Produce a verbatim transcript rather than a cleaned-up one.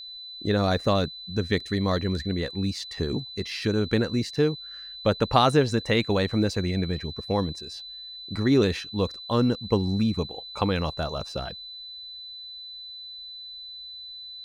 You know, I thought the victory margin was going to be at least two. It should have been at least two. But the positives that take away from this are the individual performances. Grealish looked unbelievable coming in off that left side.